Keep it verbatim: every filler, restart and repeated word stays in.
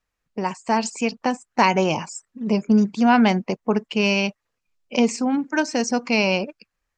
Aplazar ciertas tareas, definitivamente, porque es un proceso que,